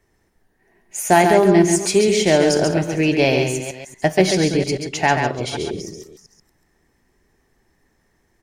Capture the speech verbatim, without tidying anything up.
Seidel missed two shows over three days, officially due to travel issues.